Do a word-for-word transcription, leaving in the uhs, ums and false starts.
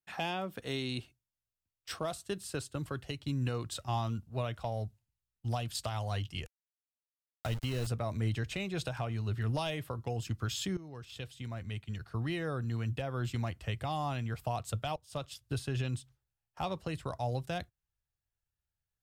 have a trusted system for taking notes on what I call lifestyle ideas. Ideas about major changes to how you live your life, or goals you pursue, or shifts you might make in your career, or new endeavors you might take on, and your thoughts about such decisions. Have a place where all of that